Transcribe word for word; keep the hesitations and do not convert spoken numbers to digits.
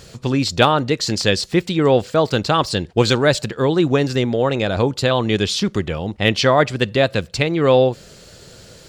Police Don Dixon says fifty-year-old Felton Thompson was arrested early Wednesday morning at a hotel near the Superdome and charged with the death of ten-year-old